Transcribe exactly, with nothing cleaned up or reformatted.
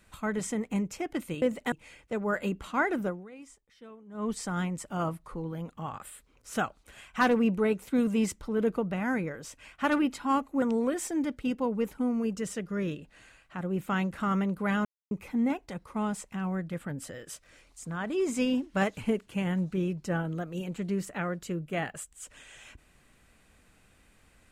partisan antipathy that were a part of the race show no signs of cooling off. So, how do we break through these political barriers? How do we talk and listen to people with whom we disagree? How do we find common ground and connect across our differences? It's not easy, but it can be done. Let me introduce our two guests.